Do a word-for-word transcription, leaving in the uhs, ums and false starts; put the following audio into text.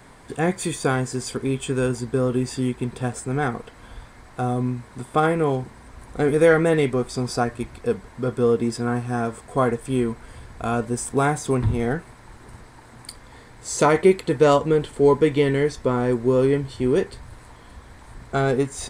exercises for each of those abilities so you can test them out. Um, the final, I mean, there are many books on psychic ab abilities, and I have quite a few. Uh, this last one here, Psychic Development for Beginners by William Hewitt. Uh, it's